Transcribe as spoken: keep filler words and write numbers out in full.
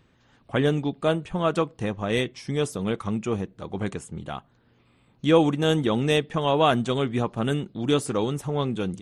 관련국 간 평화적 대화의 중요성을 강조했다고 밝혔습니다. 이어 우리는 영내 평화와 안정을 위협하는 우려스러운 상황 전개,